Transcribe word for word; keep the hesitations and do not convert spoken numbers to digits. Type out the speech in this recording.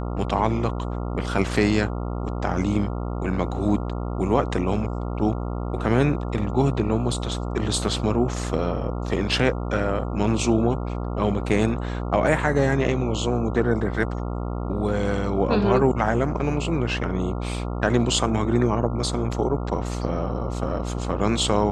متعلق بالخلفية والتعليم والمجهود والوقت اللي هم حطوه، وكمان الجهد اللي هم استس- اللي استثمروه في في إنشاء آه، منظومة أو مكان أو أي حاجة، يعني أي منظمة مدرة للربح و- وأبهروا مهم. العالم. أنا ما أظنش يعني. يعني نبص على المهاجرين العرب مثلا في أوروبا، في في في فرنسا